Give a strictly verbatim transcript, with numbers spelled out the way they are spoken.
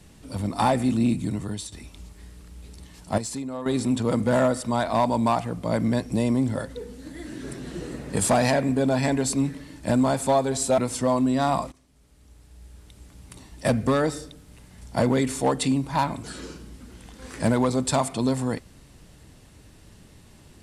of an Ivy League university. I see no reason to embarrass my alma mater by naming her. If I hadn't been a Henderson and my father's son would have thrown me out. At birth, I weighed fourteen pounds, and it was a tough delivery.